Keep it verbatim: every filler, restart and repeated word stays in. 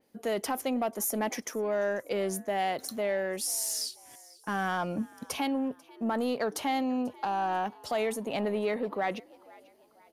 The tough thing about the Symetra tour is that there's um, ten money or ten uh, players at the end of the year who graduate